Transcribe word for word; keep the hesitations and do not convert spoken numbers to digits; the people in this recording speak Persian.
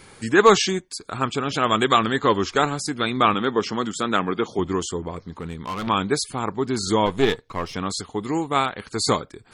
دیده باشید. همچنان شنونده برنامه کاوشگر هستید و این برنامه با شما دوستان در مورد خودرو صحبت میکنیم. آقای مهندس فربد زاوه، کارشناس خودرو و اقتصاد.